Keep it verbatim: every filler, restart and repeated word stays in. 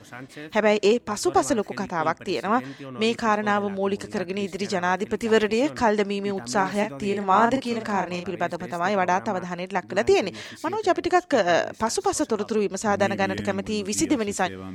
හැබැයි ඒ පසුපස ලොකු කතාවක් තියෙනවා. මේ කාරණාව මූලික කරගෙන ඉදිරි ජනාධිපතිවරණයේ කල් දැමීමේ උත්සාහයක් තියෙනවාද කියන කාරණේ පිළිබඳව තමයි වඩාත් අවධානයට ලක් කරලා තියෙන්නේ. මනෝජ් අපි ටිකක් පසුපස තොරතුරු විමසා දැනගන්නට කැමති විසි දෙවෙනි